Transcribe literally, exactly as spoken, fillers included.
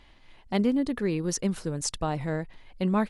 and in a degree was influenced by her in marking